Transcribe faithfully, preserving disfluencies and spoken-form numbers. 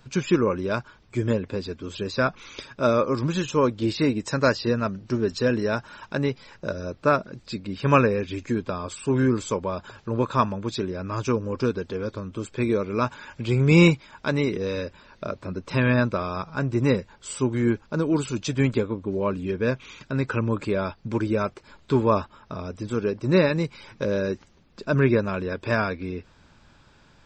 줍실로리아 규멜 페이지 두스레샤 어 rum시초 게시기 찬다시에나 두베젤이야 아니 다 지기 히말라야 리규다 수율소바 롱바카 망부질이야 나조 모저의 데베톤 두스페기어라 링미 아니 단데 태면다 안디네 수규 아니 우르수 지도인 계급 그 월이에 아니 칼모키야 부리앗 두바 디조레 디네 아니 아메리카나리아 페아기